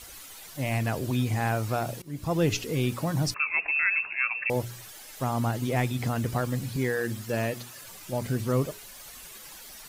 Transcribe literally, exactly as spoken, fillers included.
And uh, we have uh, republished a Cornhusker from uh, the AggieCon department here that Walters wrote.